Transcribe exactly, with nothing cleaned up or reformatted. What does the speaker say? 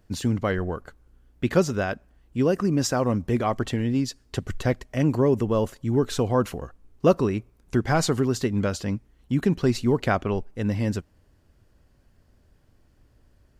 consumed by your work. Because of that, you likely miss out on big opportunities to protect and grow the wealth you work so hard for. Luckily, through passive real estate investing, you can place your capital in the hands of